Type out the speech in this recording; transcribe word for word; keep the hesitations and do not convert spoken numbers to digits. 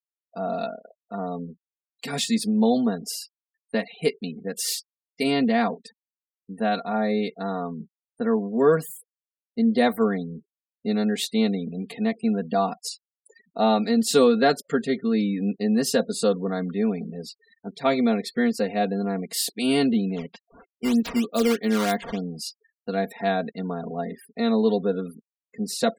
uh, um, gosh, these moments that hit me, that stand out, that I, um, that are worth endeavoring in understanding and connecting the dots. Um, and so that's particularly in, in this episode what I'm doing is I'm talking about an experience I had, and then I'm expanding it into other interactions that I've had in my life, and a little bit of concept